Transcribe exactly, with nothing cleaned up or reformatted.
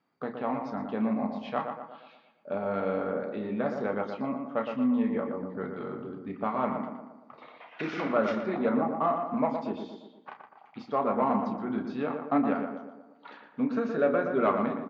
Pas quarante, c'est un canon anti-char, heu et là, c'est la version Fallschirmjäger, donc heu, de de des para-allemands. Et puis on va ajouter également un mortier, histoire d'avoir un petit peu de tir indirect. Donc ça, c'est la base de l'armée.